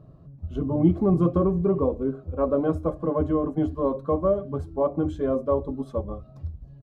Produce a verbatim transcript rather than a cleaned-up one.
Żeby uniknąć zatorów drogowych, Rada Miasta wprowadziła również dodatkowe, bezpłatne przejazdy autobusowe.